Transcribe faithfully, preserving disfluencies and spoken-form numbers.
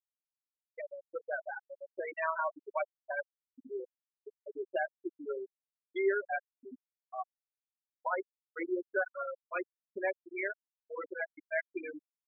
Yeah, let's put that back. I'm going to say now how the device has to do it. It's that particular gear has to be uh, mic, radio, uh, mic connected here, or it can actually connect to